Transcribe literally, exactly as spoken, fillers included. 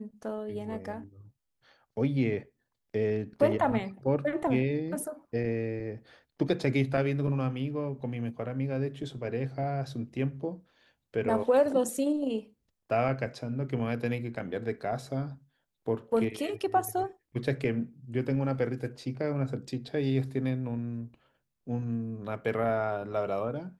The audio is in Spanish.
Todo Qué bien acá. bueno. Oye, eh, te llamaba Cuéntame, cuéntame, ¿qué porque pasó? eh, tú cachai que yo estaba viendo con un amigo, con mi mejor amiga de hecho y su pareja hace un tiempo, Me pero acuerdo, sí. estaba cachando que me voy a tener que cambiar de casa ¿Por qué? porque, ¿Qué pasó? escucha, es que yo tengo una perrita chica, una salchicha, y ellos tienen un, una perra labradora.